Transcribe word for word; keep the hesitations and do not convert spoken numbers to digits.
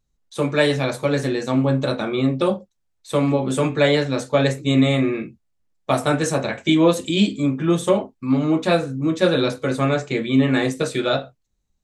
son playas a las cuales se les da un buen tratamiento, son, mo- son playas las cuales tienen bastantes atractivos y incluso muchas, muchas de las personas que vienen a esta ciudad